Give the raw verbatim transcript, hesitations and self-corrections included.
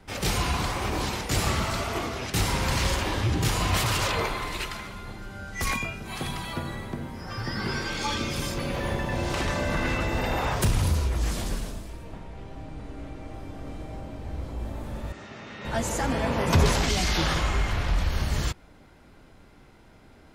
A summoner has disconnected.